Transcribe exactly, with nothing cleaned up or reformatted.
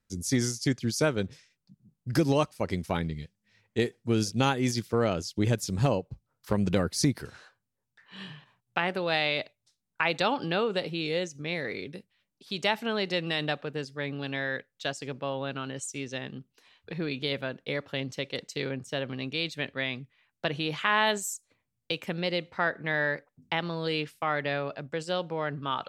in seasons two through seven. Good luck fucking finding it. It was not easy for us. We had some help from the Dark Seeker. By the way, I don't know that he is married. He definitely didn't end up with his ring winner, Jessica Bolin, on his season, who he gave an airplane ticket to instead of an engagement ring. But he has a committed partner, Emily Fardo, a Brazil-born model.